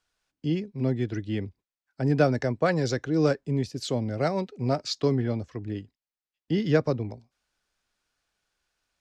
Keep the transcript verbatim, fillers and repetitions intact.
и многие другие. А недавно компания закрыла инвестиционный раунд на сто миллионов рублей. И я подумал,